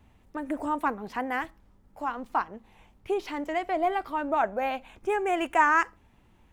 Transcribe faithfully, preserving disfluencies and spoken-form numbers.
มันคือความฝันของฉันนะความฝันที่ฉันจะได้ไปเล่นละครบรอดเวย์ที่อเมริกา